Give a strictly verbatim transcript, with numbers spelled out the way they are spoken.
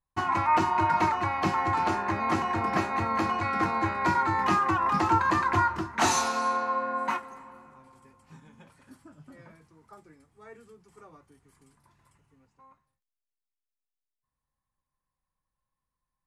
カントリーのワイルドウッドフラワーという曲やってみました。